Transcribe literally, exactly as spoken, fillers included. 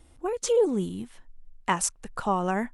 "Where do you live?" asked the caller.